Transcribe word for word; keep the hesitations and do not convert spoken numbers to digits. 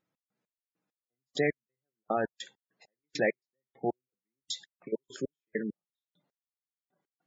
Instead, they have large, heavy slides that hold the breeze close to sheer mass.